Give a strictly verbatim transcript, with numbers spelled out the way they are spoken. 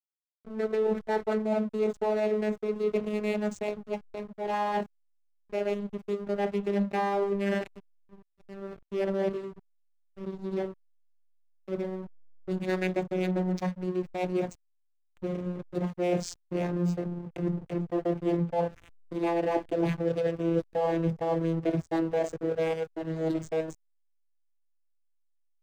No me gusta cuando empiezo el mes de mi que tiene, no sé, diez temporadas de veinticinco capítulos cada una. Pierdo el, el guión. Pero últimamente estoy viendo muchas miniseries que las ves, digamos, en, en, en poco tiempo. Y la verdad que las veo de video han estado muy interesantes sobre la adolescencia.